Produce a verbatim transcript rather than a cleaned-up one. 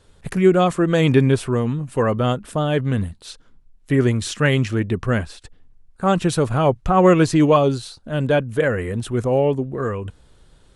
Klyudov remained in this room for about five minutes, feeling strangely depressed, conscious of how powerless he was and at variance with all the world.